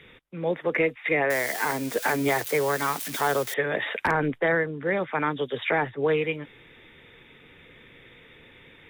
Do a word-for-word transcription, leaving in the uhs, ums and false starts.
multiple kids together, and, and yet they were not entitled to it. And they're in real financial distress, waiting.